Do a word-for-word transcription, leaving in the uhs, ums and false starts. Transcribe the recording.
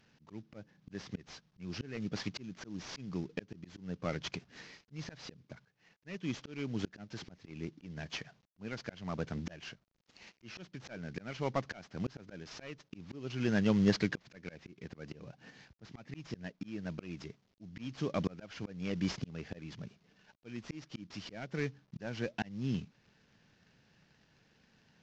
Группа The Smiths. Неужели они посвятили целый сингл этой безумной парочке? Не совсем так. На эту историю музыканты смотрели иначе. Мы расскажем об этом дальше. Еще специально для нашего подкаста мы создали сайт и выложили на нем несколько фотографий этого дела. Посмотрите на Иэна Брейди, убийцу, обладавшего необъяснимой харизмой. Полицейские психиатры, даже они